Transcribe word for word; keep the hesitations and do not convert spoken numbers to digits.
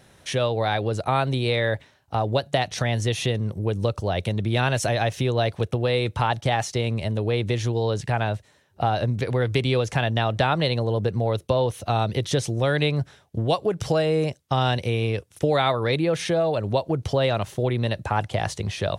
show where I was on the air, uh, what that transition would look like. And to be honest, I, I feel like with the way podcasting and the way visual is kind of, uh, where video is kind of now dominating a little bit more with both, um, it's just learning what would play on a four hour radio show and what would play on a forty minute podcasting show.